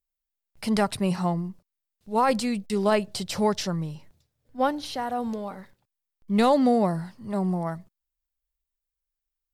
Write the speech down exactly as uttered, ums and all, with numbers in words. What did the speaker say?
Conduct me home. Why do you delight to torture me? One shadow more. No more, no more.